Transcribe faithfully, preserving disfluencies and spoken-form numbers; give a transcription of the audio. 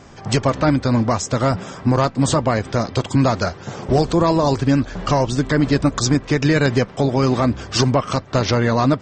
департаментінің бастығы Мұрат Мұсабаевты тұтқындады. Ол туралы алдымен Қауіпсіздік комитетінің қызметкерлері деп қол қойылған жұмбақ хатта жарияланып,